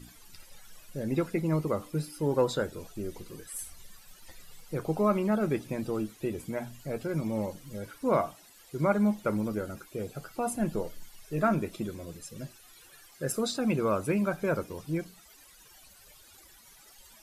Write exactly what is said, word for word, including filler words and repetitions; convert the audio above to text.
魅力的な音が複層がおしゃれということです。ここは見習うべき点と言っていいですね。というのも、服は生まれ持ったものではなくて ひゃくパーセント 選んで着るものですよね。そうした意味では全員がフェアだという